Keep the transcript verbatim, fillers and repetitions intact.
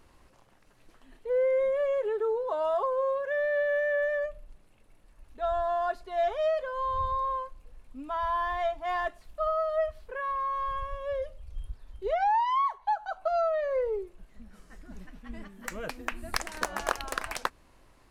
Da steht er, mein Herz voll frei. Juhu! Gut.